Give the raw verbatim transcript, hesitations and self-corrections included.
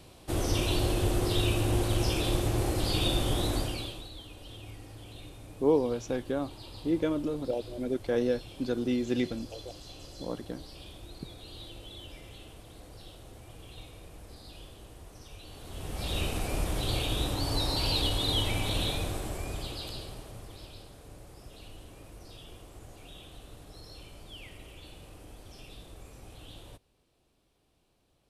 ओ ऐसा है क्या? ठीक है, मतलब राजमा में तो क्या ही है, जल्दी इजीली बन जाएगा। और क्या।